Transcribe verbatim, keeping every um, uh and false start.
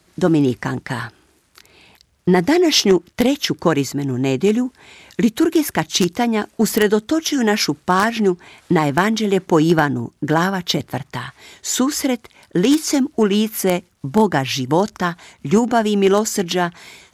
Dominikanka. Na današnju treću korizmenu nedjelju liturgijska čitanja usredotočuju našu pažnju na Evanđelje po Ivanu, glava četvrta, susret licem u lice Boga života, ljubavi i milosrđa